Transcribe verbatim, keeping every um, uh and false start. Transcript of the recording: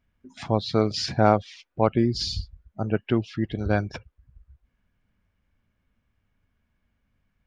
Fossils have bodies under two feet in length.